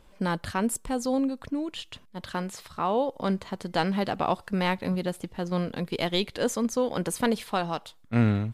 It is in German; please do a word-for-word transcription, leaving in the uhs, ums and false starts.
einer Transperson geknutscht, einer Transfrau, und hatte dann halt aber auch gemerkt, irgendwie, dass die Person irgendwie erregt ist und so. Und das fand ich voll hot. Mhm.